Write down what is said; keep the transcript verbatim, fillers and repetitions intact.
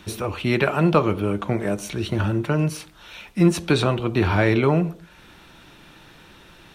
ist auch jede andere Wirkung ärztlichen Handelns, insbesondere die Heilung,